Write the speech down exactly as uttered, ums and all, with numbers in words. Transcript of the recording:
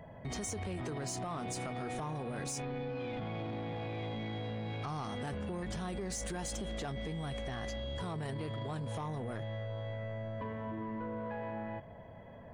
Anticipate the response from her followers. "Ah, that poor tiger stressed if jumping like that," commented one follower.